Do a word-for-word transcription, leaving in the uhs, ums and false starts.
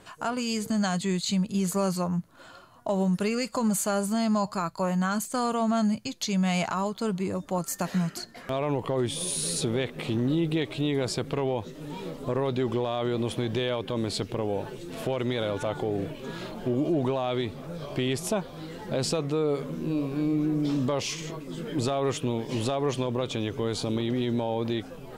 ali i iznenađujućim izlazom. Ovom prilikom saznajemo kako je nastao roman i čime je autor bio podstaknut. Naravno, kao i sve knjige, knjiga se prvo rodi u glavi, odnosno ideja o tome se prvo formira, jel tako, u, u, u glavi pisca. E sad, baš završno, završno obraćanje koje sam imao ovdje